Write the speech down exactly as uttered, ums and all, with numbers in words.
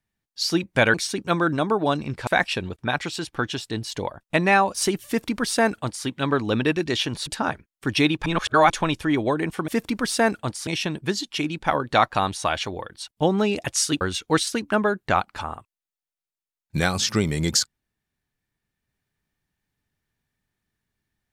Sleep better. Sleep Number number one in confection with mattresses purchased in-store. And now, save fifty percent on Sleep Number limited editions time. For J D Power twenty-three award information, fifty percent on Sleep Nation, visit jdpower.com slash awards. Only at Sleepers or sleep number dot com. Now streaming ex-